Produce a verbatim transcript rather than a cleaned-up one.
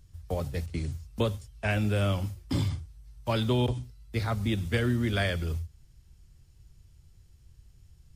for decades. But, and um, although they have been very reliable,